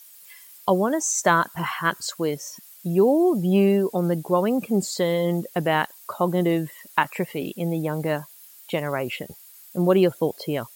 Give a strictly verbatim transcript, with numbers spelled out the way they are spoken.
I want to start perhaps with your view on the growing concern about cognitive atrophy in the younger generation. And what are your thoughts here?